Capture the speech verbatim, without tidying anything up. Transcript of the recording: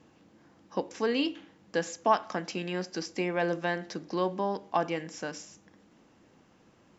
hopefully the sport continues to stay relevant to global audiences